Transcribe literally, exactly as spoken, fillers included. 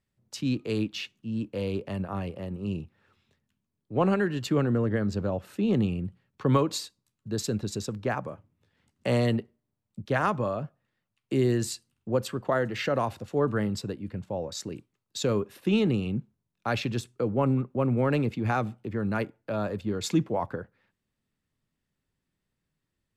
T H E A N I N E. one hundred to two hundred milligrams of L-theanine promotes the synthesis of GABA. And GABA is what's required to shut off the forebrain so that you can fall asleep. So theanine, I should just, uh, one, one warning, if you have, if you're a night, uh, if you're a sleepwalker,